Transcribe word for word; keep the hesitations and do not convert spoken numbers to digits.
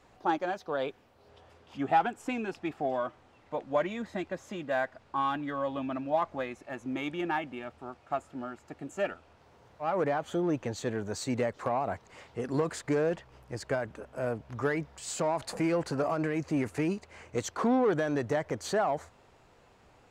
planking, that's great. You haven't seen this before, but what do you think of SeaDek on your aluminum walkways as maybe an idea for customers to consider? I would absolutely consider the SeaDek product. It looks good. It's got a great soft feel to the underneath of your feet. It's cooler than the deck itself.